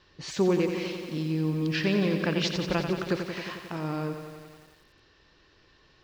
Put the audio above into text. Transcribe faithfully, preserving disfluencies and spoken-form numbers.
соли и уменьшению количества продуктов